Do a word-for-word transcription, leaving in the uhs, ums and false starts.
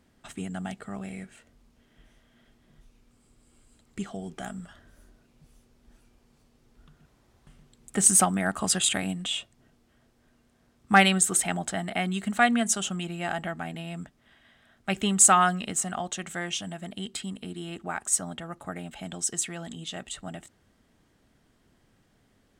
coffee in the microwave. Behold them. This is All Miracles Are Strange. My name is Liz Hamilton, and you can find me on social media under my name. My theme song is an altered version of an eighteen eighty-eight wax cylinder recording of Handel's Israel in Egypt, one of